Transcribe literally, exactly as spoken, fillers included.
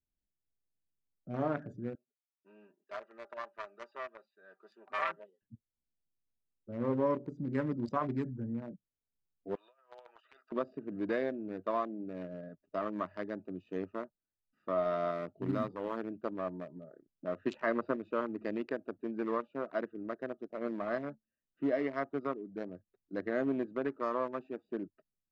اه حسابات. امم انت عارف ان انا طبعا في هندسه بس قسم كهرباء. هو باور قسم جامد وصعب جدا يعني. والله هو مشكلته بس في البدايه ان طبعا آه، بتتعامل مع حاجه انت مش شايفها، فكلها مم. ظواهر. انت ما ما ما, ما فيش حاجه مثلا مش شبه الميكانيكا، انت بتنزل ورشه عارف المكنه بتتعامل معاها، في اي حاجه بتظهر قدامك. لكن انا بالنسبه لي كهرباء ماشيه في سلك،